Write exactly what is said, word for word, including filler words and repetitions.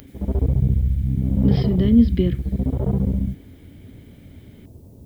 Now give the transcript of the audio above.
до свидания сбер